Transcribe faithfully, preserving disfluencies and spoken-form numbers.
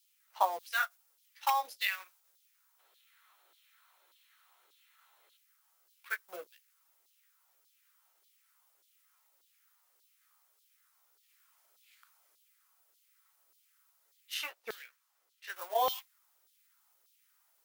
Palms up, palms down. Quick movement. Shoot through to the wall.